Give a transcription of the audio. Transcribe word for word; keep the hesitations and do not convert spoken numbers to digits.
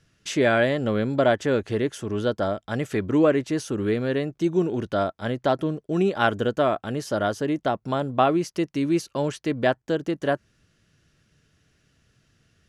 शिंयाळें नोव्हेंबराचे अखेरेक सुरू जाता आनी फेब्रुवारीचे सुरवेमेरेन तिगून उरता आनी तातूंत उणी आर्द्रता आनी सरासरी तापमान बावीस ते तेवीस अंश ते ब्यात्तर ते त्र्यात्तर